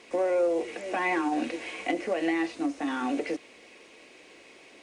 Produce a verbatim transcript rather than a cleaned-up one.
grew sound into a national sound because